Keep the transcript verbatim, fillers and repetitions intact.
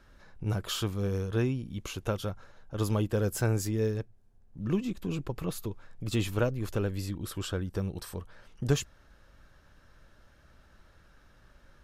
na krzywy ryj i przytacza rozmaite recenzje ludzi, którzy po prostu gdzieś w radiu, w telewizji usłyszeli ten utwór. Dość